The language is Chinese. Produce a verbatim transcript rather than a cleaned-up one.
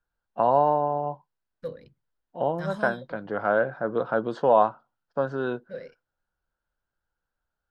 哦对，哦，那然后感感觉还还不还不错啊，算是对